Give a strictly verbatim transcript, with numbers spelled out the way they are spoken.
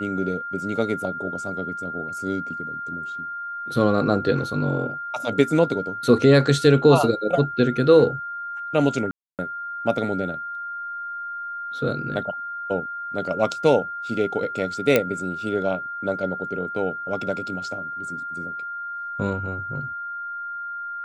ミングで別ににかげつ空こうかさんかげつ空こうかスーっていけばいいと思うし。そのな、なんていうの、その、あ、別のってこと？そう、契約してるコースが残ってるけど、それはもちろん、全く問題ない。そうやね。なんか、そうなんか脇とヒゲ契約してて、別にヒゲが何回残ってると、脇だけ来ました。別に全然 OK。うんうんうん。